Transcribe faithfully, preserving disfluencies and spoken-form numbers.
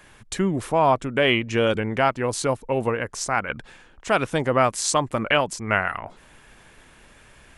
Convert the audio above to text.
Too far today, Judd, and got yourself overexcited. Try to think about something else now.